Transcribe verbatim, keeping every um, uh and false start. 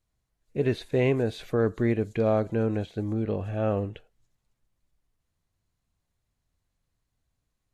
It is famous for a breed of dog known as the Moodle Hound.